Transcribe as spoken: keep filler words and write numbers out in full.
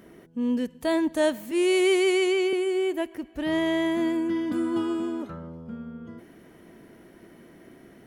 De tanta vida que prendo